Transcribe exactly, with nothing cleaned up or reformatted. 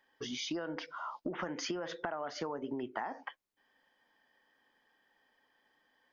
Posicions ofensives per a la seua dignitat?